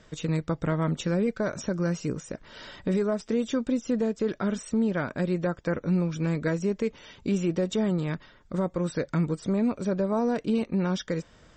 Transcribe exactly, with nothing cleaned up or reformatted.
по правам человека согласился. Вела встречу председатель Арсмира, редактор нужной газеты Изида Джания. Вопросы омбудсмену задавала и наш корреспондент.